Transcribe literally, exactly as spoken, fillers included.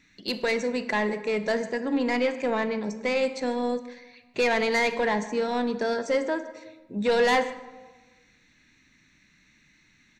y puedes ubicar de que todas estas luminarias que van en los techos, que van en la decoración y todos estos, yo las